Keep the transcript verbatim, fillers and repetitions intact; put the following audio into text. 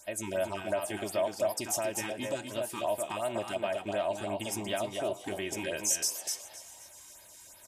Reisende haben dafür gesorgt, dass die Zahl der Übergriffe auf Bahnmitarbeitende auch in diesem Jahr hoch gewesen ist.